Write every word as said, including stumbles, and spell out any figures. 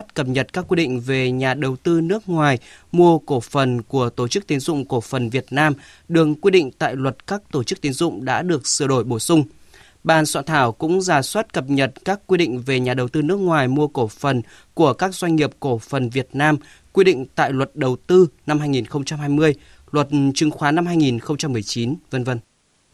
cập nhật các quy định về nhà đầu tư nước ngoài mua cổ phần của Tổ chức Tín dụng Cổ phần Việt Nam được quy định tại Luật các tổ chức tín dụng đã được sửa đổi bổ sung. Ban soạn thảo cũng rà soát cập nhật các quy định về nhà đầu tư nước ngoài mua cổ phần của các doanh nghiệp cổ phần Việt Nam quy định tại Luật Đầu tư năm hai nghìn không trăm hai mươi, Luật Chứng khoán năm hai nghìn không trăm mười chín, vân vân.